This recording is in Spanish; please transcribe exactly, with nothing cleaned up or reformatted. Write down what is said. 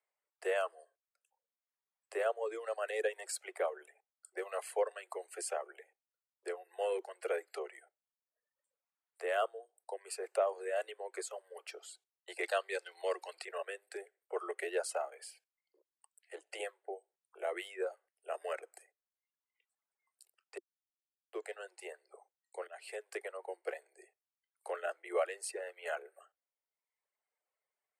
Te amo. Te amo de una manera inexplicable, de una forma inconfesable, de un modo contradictorio. Te amo con mis estados de ánimo que son muchos y que cambian de humor continuamente por lo que ya sabes. El tiempo, la vida, la muerte. Te amo que no entiendo, con la gente que no comprende, con la ambivalencia de mi alma.